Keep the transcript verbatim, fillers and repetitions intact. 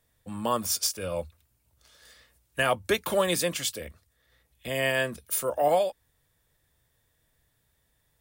months still. Now, Bitcoin is interesting. And for all